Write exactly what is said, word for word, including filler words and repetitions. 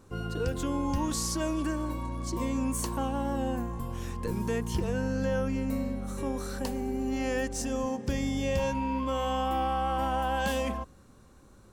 这种无声的精彩，等待天亮以后，黑夜就被掩埋。